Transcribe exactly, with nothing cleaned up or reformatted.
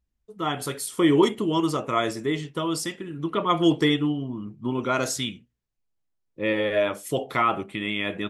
Só que isso foi oito anos atrás, e desde então eu sempre nunca mais voltei num, num lugar assim, é, focado, que nem é dentro